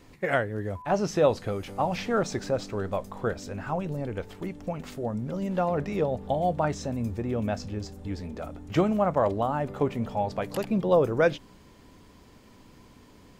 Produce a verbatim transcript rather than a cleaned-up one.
All right, here we go. As a sales coach, I'll share a success story about Chris and how he landed a three point four million dollar deal all by sending video messages using Dubb. Join one of our live coaching calls by clicking below to register.